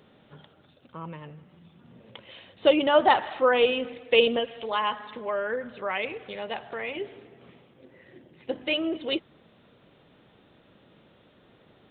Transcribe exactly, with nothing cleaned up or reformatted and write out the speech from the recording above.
Amen. So you know that phrase, famous last words, right? You know that phrase? It's the things we